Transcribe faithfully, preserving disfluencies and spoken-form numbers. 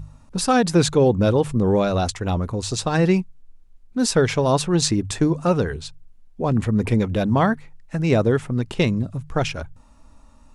Besides this gold medal from the Royal Astronomical Society, Miss Herschel also received two others, one from the King of Denmark and the other from the King of Prussia.